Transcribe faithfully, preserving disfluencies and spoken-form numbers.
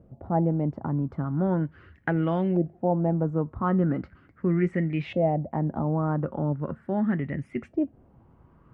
Parliament Anita Among, along with four members of Parliament who recently shared an award of four hundred sixty